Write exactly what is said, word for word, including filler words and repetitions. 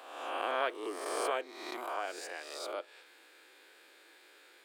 Uh, so I, I understand this, but